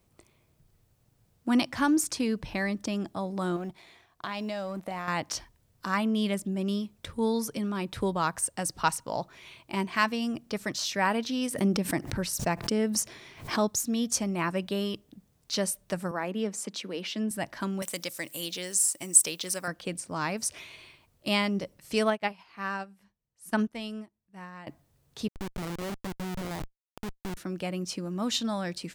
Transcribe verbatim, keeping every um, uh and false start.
When it comes to parenting alone, I know that I need as many tools in my toolbox as possible, and having different strategies and different perspectives helps me to navigate just the variety of situations that come with the different ages and stages of our kids' lives, and feel like I have something that keeps me from getting too emotional or too